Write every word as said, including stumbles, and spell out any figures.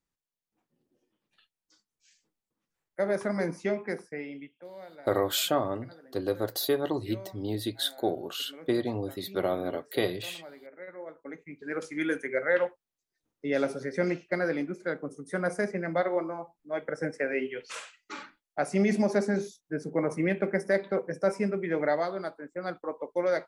Roshan delivered several hit music scores, pairing with his brother Rakesh, y a la Asociación Mexicana de la Industria de la Construcción A C, sin embargo, no, no hay presencia de ellos. Asimismo, se hace de su conocimiento que este acto está siendo videograbado en atención al protocolo de